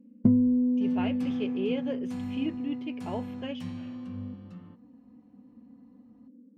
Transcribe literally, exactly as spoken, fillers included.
Die weibliche Ähre ist vielblütig, aufrecht